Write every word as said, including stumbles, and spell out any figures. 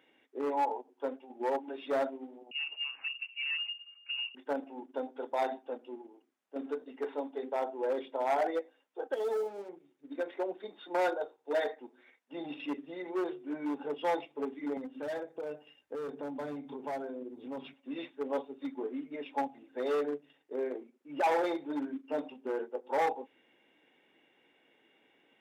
é, portanto, homenagear o, tanto, tanto trabalho, tanto, tanta dedicação que tem dado a esta área. Portanto, é um, digamos que é um fim de semana repleto de iniciativas, de razões para virem em Serpa, eh, também provar os nossos petiscos, as nossas iguarias, conviver, eh, e além de, tanto da, da prova,